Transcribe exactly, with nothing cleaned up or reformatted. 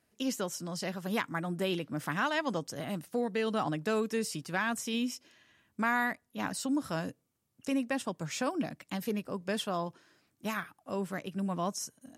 is dat ze dan zeggen van ja, maar dan deel ik mijn verhalen. Hè, want dat eh, voorbeelden, anekdotes, situaties. Maar ja, sommige vind ik best wel persoonlijk. En vind ik ook best wel ja, over, ik noem maar wat,